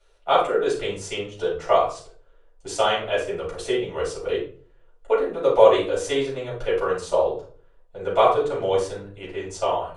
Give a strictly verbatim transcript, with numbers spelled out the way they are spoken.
After it has been singed and trussed, the same as in the preceding recipe, put into the body a seasoning of pepper and salt, and the butter to moisten it inside.